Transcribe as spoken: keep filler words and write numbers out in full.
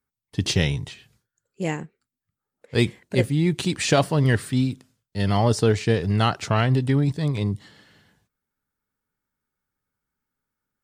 to change. Yeah. Like but if you keep shuffling your feet and all this other shit and not trying to do anything, and